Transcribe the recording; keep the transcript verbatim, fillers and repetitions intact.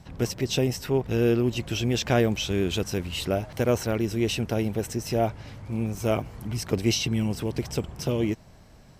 bezpieczeństwu ludzi, którzy mieszkają przy rzece Wiśle. Teraz realizuje się ta inwestycja za blisko dwieście milionów złotych, co, co jest